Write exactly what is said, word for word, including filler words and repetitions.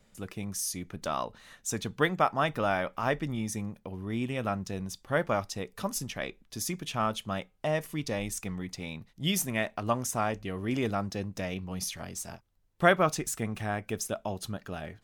looking super dull. So to bring back my glow, I've been using Aurelia London's Probiotic Concentrate to supercharge my everyday skin routine, using it alongside the Aurelia London Day Moisturiser. Probiotic skincare gives the ultimate glow.